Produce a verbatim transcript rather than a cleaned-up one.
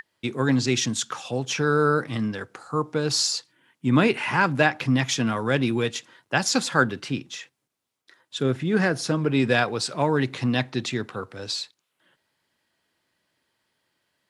the organization's culture and their purpose, you might have that connection already, which that stuff's hard to teach. So if you had somebody that was already connected to your purpose,